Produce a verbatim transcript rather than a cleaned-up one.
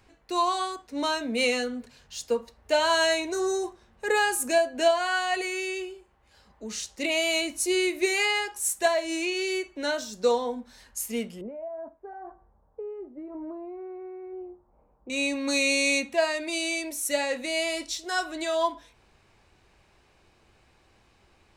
тот момент, чтоб тайну разгадали. Уж третий век стоит наш дом среди леса и зимы, и мы томимся вечно в нем.